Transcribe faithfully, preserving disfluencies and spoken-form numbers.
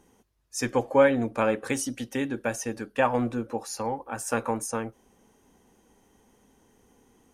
C'est pourquoi il nous paraît précipité de passer de quarante-deux pour cent à cinquante-cinq pour cent.